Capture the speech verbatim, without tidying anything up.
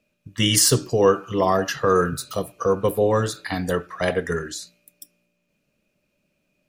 These support large herds of herbivores and their predators.